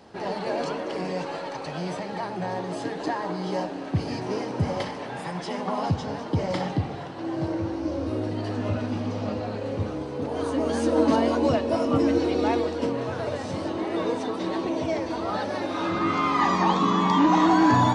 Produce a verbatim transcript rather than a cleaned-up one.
갑자기 생각나는 술자리야 비빌 때 산 채워줄게